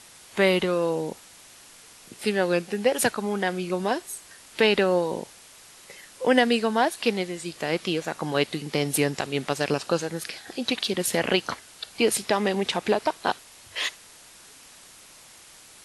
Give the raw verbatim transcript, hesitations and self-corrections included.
pero si me hago entender, o sea, como un amigo más, pero un amigo más que necesita de ti, o sea, como de tu intención también para hacer las cosas. No es que, ay, yo quiero ser rico, Diosito, dame mucha plata. Ah.